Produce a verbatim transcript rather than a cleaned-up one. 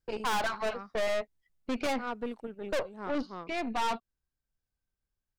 अठारह वर्ष है, ठीक है। हाँ बिल्कुल बिल्कुल। तो हाँ, उसके हाँ। बाद